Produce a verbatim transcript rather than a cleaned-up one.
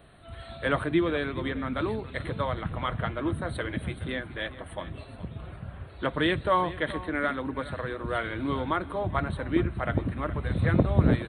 El objetivo del Gobierno andaluz es que todas las comarcas andaluzas se beneficien de estos fondos. Los proyectos que gestionarán los grupos de desarrollo rural en el nuevo marco van a servir para continuar potenciando la